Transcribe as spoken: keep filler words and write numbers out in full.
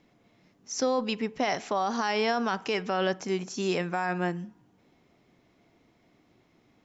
so be prepared for a higher market volatility environment